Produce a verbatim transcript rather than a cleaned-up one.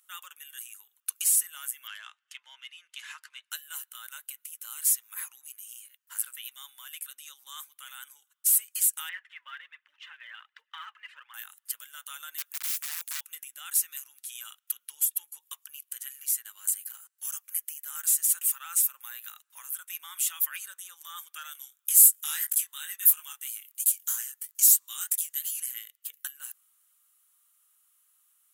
बराबर मिल रही हो तो इससे लाजिम आया कि मोमिनीन के हक में अल्लाह ताला के दीदार से महरूमी नहीं है। हजरत इमाम मालिक रदी अल्लाह ताला अन्हु से इस आयत के बारे में पूछा गया तो आपने फरमाया, जब अल्लाह ताला ने अपने दोस्तों को अपने दीदार से महरूम किया तो दोस्तों को अपनी तजल्ली से नवाजेगा और अपने दीदार से सरफराज फरमाएगा। और हजरत इमाम शाफई रदी अल्लाह ताला अन्हु इस आयत के बारे में फरमाते हैं, देखिए आयत इस बात की दलील है कि अल्लाह